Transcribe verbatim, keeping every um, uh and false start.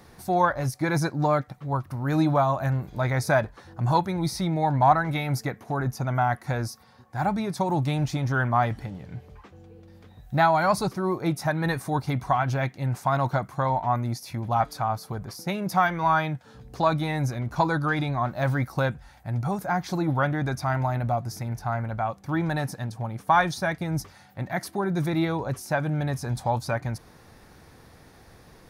four, as good as it looked, worked really well. And like I said, I'm hoping we see more modern games get ported to the Mac, because that'll be a total game changer in my opinion. Now, I also threw a ten minute four K project in Final Cut Pro on these two laptops with the same timeline, plugins, and color grading on every clip, and both actually rendered the timeline about the same time in about three minutes and twenty-five seconds, and exported the video at seven minutes and twelve seconds.